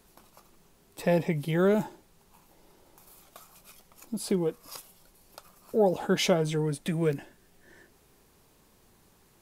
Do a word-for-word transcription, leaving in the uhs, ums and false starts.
Ted Higuera. Let's see what Orel Hershiser was doing.